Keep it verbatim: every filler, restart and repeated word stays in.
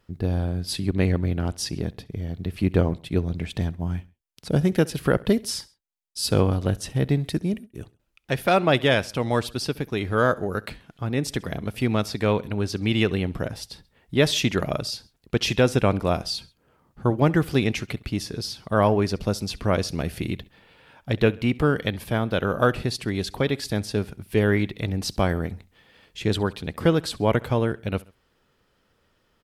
And, uh, so you may or may not see it. And if you don't, you'll understand why. So I think that's it for updates. So uh, let's head into the interview. I found my guest, or more specifically her artwork, on Instagram a few months ago and was immediately impressed. Yes, she draws, but she does it on glass. Her wonderfully intricate pieces are always a pleasant surprise in my feed. I dug deeper and found that her art history is quite extensive, varied, and inspiring. She has worked in acrylics, watercolor, and of